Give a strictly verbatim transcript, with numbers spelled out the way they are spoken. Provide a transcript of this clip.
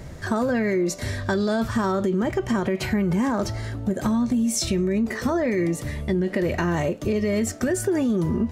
colors. I love how the mica powder turned out with all these shimmering colors. And look at the eye, it is glistening.